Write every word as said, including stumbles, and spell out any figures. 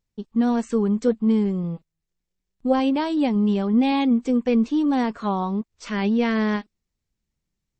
น ศูนย์จุดหนึ่ง ไว้ได้อย่างเหนียวแน่นจึงเป็นที่มาของฉายา